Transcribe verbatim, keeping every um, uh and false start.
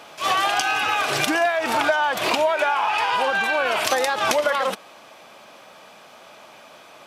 Бей, блядь, Коля! Вот двое стоят, Коля.